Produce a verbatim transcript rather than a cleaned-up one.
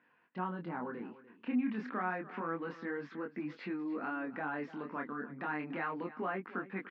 Donna Dougherty, can you describe for our listeners what these two uh, guys look like, or guy and gal look like for pictures?